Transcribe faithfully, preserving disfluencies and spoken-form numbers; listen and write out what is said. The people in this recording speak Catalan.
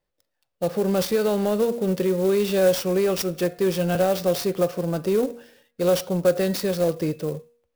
La formació del mòdul contribueix a assolir els objectius generals del cicle formatiu i les competències del títol.